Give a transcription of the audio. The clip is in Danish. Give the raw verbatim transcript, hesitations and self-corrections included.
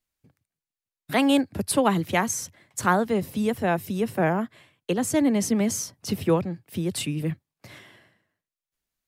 Ring ind på tooghalvfjerds tredive fireogfyrre fireogfyrre eller send en sms til fjorten fireogtyve.